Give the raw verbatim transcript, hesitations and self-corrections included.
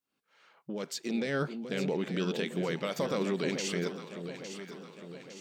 what's in there and what we can be able to take away. But I thought that was really interesting.